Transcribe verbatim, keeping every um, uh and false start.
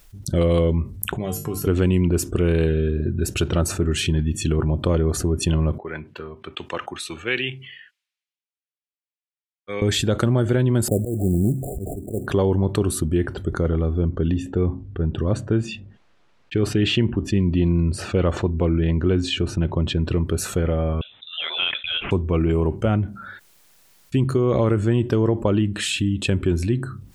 Uh, cum am spus, revenim despre, despre transferuri și în edițiile următoare. O să vă ținem la curent pe tot parcursul verii. Uh, și dacă nu mai vrea nimeni să adauge nimic, o să trec la următorul subiect pe care îl avem pe listă pentru astăzi. Și o să ieșim puțin din sfera fotbalului englez și o să ne concentrăm pe sfera fotbalului european, fiindcă au revenit Europa League și Champions League.